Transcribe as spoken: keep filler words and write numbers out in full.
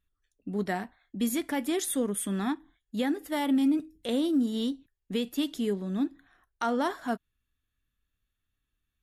Bu da bizi kader sorusuna yanıt vermenin en iyi ve tek yolunun Allah hakkında